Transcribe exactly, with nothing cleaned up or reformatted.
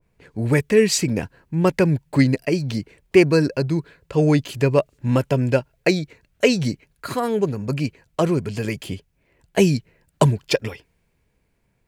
ꯋꯦꯇꯔꯁꯤꯡꯅ ꯃꯇꯝ ꯀꯨꯏꯅ ꯑꯩꯒꯤ ꯇꯦꯕꯜ ꯑꯗꯨ ꯊꯑꯣꯏꯈꯤꯗꯕ ꯃꯇꯝꯗ ꯑꯩ ꯑꯩꯒꯤ ꯈꯥꯡꯕ ꯉꯝꯕꯒꯤ ꯑꯔꯣꯏꯕꯗ ꯂꯩꯈꯤ꯫ ꯑꯩ ꯑꯃꯨꯛ ꯆꯠꯂꯣꯏ꯫